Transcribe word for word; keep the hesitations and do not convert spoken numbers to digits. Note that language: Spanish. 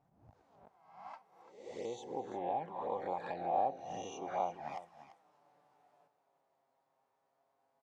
Es popular por la calidad de su carne.